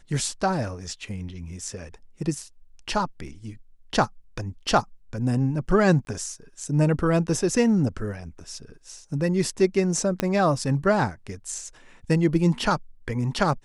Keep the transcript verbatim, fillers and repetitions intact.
"Your style is changing," he said. "It is choppy. You chop and chop, and then a parenthesis, and then a parenthesis in the parenthesis, and then you stick in something else in brackets. Then you begin chopping and chopping.